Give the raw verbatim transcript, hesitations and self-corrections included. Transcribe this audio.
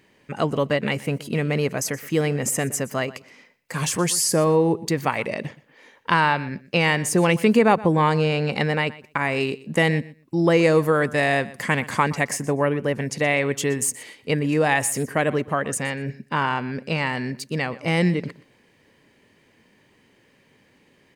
a little bit. And I think, you know, many of us are feeling this sense of like, gosh, we're so divided. Um, and so when I think about belonging, and then I, I then lay over the kind of context of the world we live in today, which is in the U S incredibly partisan, um, and, you know, end